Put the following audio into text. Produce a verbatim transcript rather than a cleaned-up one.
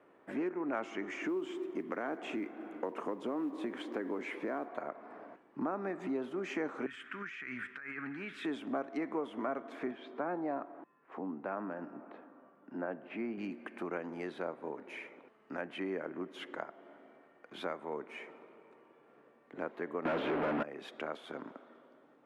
Wielu naszych sióstr i braci odchodzących z tego świata mamy w Jezusie Chrystusie i w tajemnicy Jego zmartwychwstania fundament nadziei, która nie zawodzi. Nadzieja ludzka zawodzi. Dlatego nazywana jest czasem